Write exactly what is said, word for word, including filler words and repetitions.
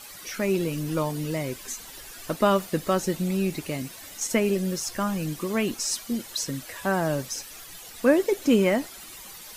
trailing long legs. Above, the buzzard mewed again, sailing the sky in great swoops and curves. "Where are the deer?"